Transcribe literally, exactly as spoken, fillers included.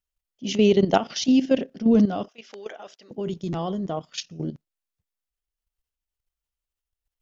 Die schweren Dachschiefer ruhen nach wie vor auf dem originalen Dachstuhl.